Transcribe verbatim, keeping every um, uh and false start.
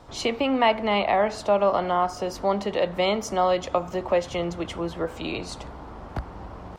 Shipping magnate Aristotle Onassis wanted advance knowledge of the questions which was refused.